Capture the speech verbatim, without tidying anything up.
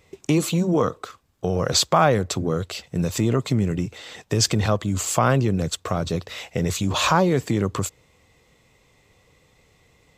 If you work or aspire to work in the theater community, this can help you find your next project. And if you hire theater professionals,